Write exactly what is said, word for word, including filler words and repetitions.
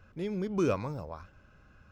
นี่มึงไม่เบื่อมั้งเหรอวะ